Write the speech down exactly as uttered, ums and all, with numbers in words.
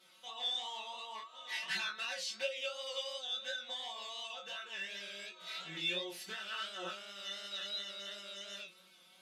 همش به یاد مادره میفتم.